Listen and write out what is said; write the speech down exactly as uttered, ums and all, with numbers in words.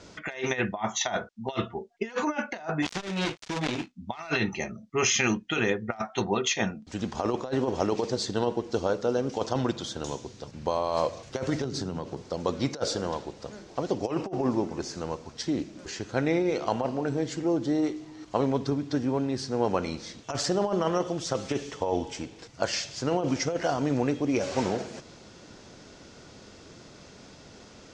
ক্রাইমের বাদশার গল্প। এরকম একটা বিষয় নিয়ে ছবি বানালেন কেন? প্রশ্নের উত্তরে ব্রাত্য বলছেন, যদি ভালো কাজ বা ভালো কথা সিনেমা করতে হয় তাহলে আমি কথামৃত সিনেমা করতাম, বা ক্যাপিটাল সিনেমা করতাম, বা গীতা সিনেমা করতাম। আমি তো গল্প বলবো বলে সিনেমা করছি। সেখানে আমার মনে হয়েছিল যে আমি মধ্যবিত্ত জীবন নিয়ে সিনেমা বানিয়েছি, আর সিনেমার নানা রকম সাবজেক্ট হওয়া উচিত। আর সিনেমার বিষয়টা আমি মনে করি এখনো